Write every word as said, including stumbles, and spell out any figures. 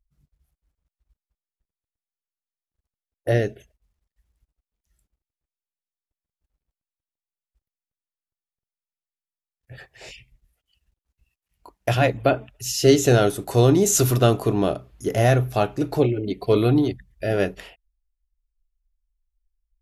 Evet. E, Hayır, bak şey senaryosu koloniyi sıfırdan kurma. Eğer farklı koloni koloni evet.